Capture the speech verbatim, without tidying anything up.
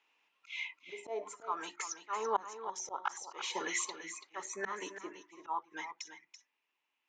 Besides comics, Sky was also a specialist in personality development.